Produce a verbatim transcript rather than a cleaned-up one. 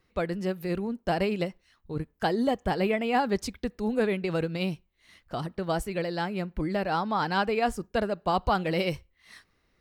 படிஞ்ச வெறும் தரையில ஒரு கல்ல தலையணையா வச்சுக்கிட்டு தூங்க வேண்டி வருமே. காட்டுவாசிகளெல்லாம் என் புள்ள ராம அனாதையா சுத்துறத பாப்பாங்களே.